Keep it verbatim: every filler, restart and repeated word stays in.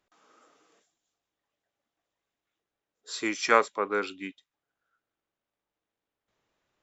сейчас подождите